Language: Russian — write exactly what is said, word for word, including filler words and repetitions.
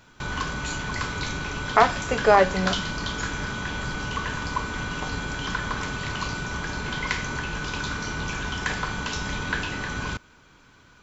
Ах ты гадина!